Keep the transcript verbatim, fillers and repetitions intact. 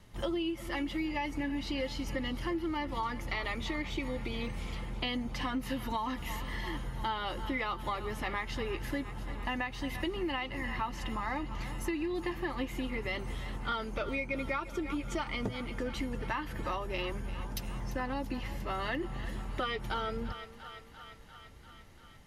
Elise, I'm sure you guys know who she is. She's been in tons of my vlogs, and I'm sure she will be in tons of vlogs uh, throughout Vlogmas. I'm actually sleep. I'm actually spending the night at her house tomorrow, so you will definitely see her then. Um, but we are gonna grab some pizza and then go to the basketball game, so that'll be fun. But um.